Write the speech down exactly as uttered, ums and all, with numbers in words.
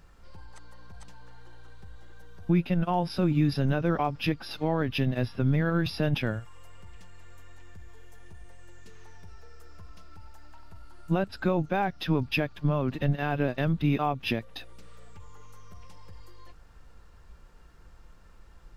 We can also use another object's origin as the mirror center. Let's go back to object mode and add an empty object.